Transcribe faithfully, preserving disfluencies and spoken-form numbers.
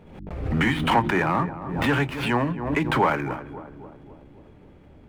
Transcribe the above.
Bus trente et un, direction Étoile.